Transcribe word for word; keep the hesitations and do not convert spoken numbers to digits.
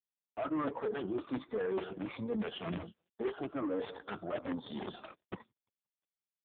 Other equipment used these days for reaching the mission. This is the list of weapons used.